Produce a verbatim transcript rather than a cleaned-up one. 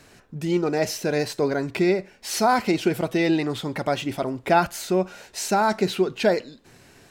di non essere sto granché, sa che i suoi fratelli non sono capaci di fare un cazzo, sa che suo... cioè